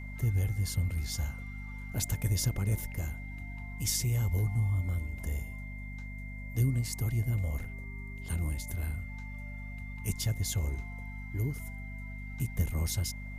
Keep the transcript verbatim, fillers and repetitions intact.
de verde sonrisa hasta que desaparezca y sea abono amante de una historia de amor, la nuestra, hecha de sol, luz y de rosas.